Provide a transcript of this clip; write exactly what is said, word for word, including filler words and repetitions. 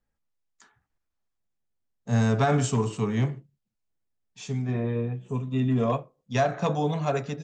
Ee, ben bir soru sorayım. Şimdi soru geliyor. Yer kabuğunun hareketi